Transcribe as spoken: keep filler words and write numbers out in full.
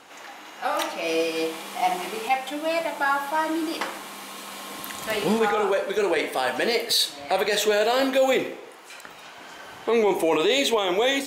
Okay, and we have to wait about five minutes. So oh, we gotta wait. We gotta wait five minutes. Yeah. Have a guess where I'm going? I'm going for one of these while I'm waiting.